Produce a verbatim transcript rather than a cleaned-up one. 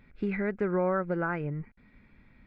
He heard the roar of a lion.